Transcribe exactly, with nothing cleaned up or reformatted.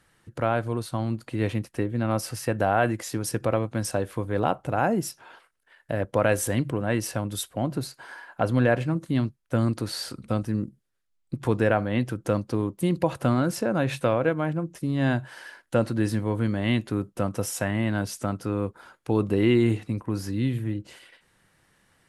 para a evolução que a gente teve na nossa sociedade, que se você parar para pensar e for ver lá atrás, é, por exemplo, né, isso é um dos pontos, as mulheres não tinham tantos, tanto empoderamento, tanto tinha importância na história, mas não tinha tanto desenvolvimento, tantas cenas, tanto poder, inclusive.